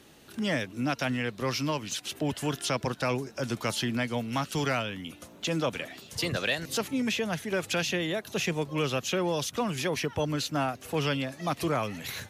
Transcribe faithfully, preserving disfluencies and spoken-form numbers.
Nie, Nataniel Brożnowicz, współtwórca portalu edukacyjnego Maturalni. Dzień dobry. Dzień dobry. Cofnijmy się na chwilę w czasie. Jak to się w ogóle zaczęło? Skąd wziął się pomysł na tworzenie maturalnych?